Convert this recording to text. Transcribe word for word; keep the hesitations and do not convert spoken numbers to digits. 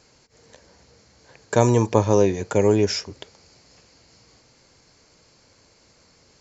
камнем по голове король и шут